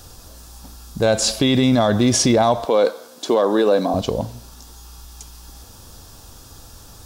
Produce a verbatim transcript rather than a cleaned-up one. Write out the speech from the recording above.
that's feeding our D C output to our relay module.